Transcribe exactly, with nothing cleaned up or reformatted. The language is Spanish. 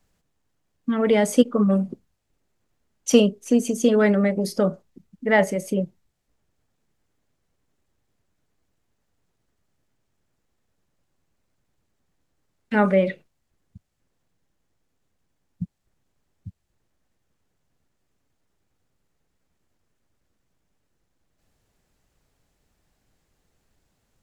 Habría así como, sí, sí, sí, sí, bueno, me gustó. Gracias, sí. A ver,